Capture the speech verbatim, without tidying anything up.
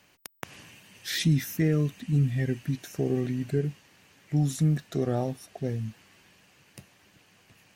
She failed in her bid for leader, losing to Ralph Klein.